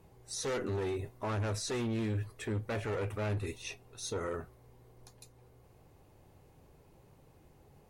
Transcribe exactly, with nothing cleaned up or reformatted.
Certainly I have seen you to better advantage, sir.